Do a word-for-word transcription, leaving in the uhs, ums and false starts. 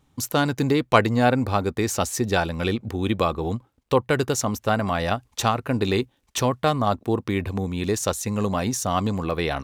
സംസ്ഥാനത്തിന്റെ പടിഞ്ഞാറൻ ഭാഗത്തെ സസ്യജാലങ്ങളിൽ ഭൂരിഭാഗവും തൊട്ടടുത്ത സംസ്ഥാനമായ ഝാർഖണ്ഡിലെ ഛോട്ടാ നാഗ്പൂർ പീഠഭൂമിയിലെ സസ്യങ്ങളുമായി സാമ്യമുള്ളവയാണ്.